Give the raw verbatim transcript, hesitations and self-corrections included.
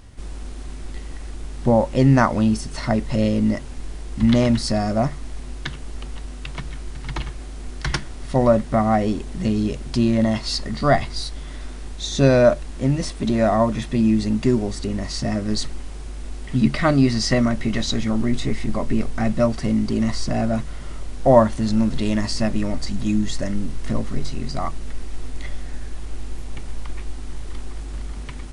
but in that we need to type in name server followed by the D N S address. So in this video I'll just be using Google's D N S servers. You can use the same I P address as your router if you've got a built-in D N S server, or if there's another D N S server you want to use, then feel free to use that.